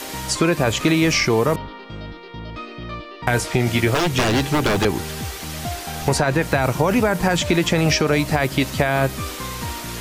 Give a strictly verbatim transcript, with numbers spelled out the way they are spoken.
دستور تشکیل یک شورا از فیلمگیری‌های جدید رو داده بود. مصدق در حالی بر تشکیل چنین شورایی تاکید کرد